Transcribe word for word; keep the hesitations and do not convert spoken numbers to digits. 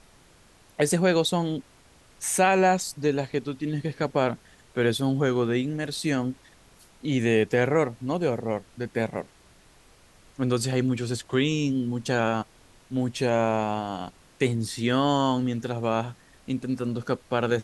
Ese juego son salas de las que tú tienes que escapar, pero es un juego de inmersión y de terror, no de horror, de terror. Entonces hay muchos screens, mucha, mucha tensión mientras vas intentando escapar de